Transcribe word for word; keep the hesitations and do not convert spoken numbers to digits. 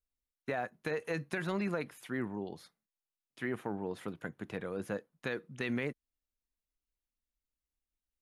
Yeah, the, it, there's only like three rules, three or four rules for the pricked potato. Is that they they made